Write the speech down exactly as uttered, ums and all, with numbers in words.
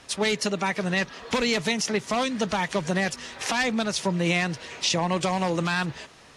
its way to the back of the net, but he eventually found the back of the net five minutes from the end. Sean O'Donnell, the man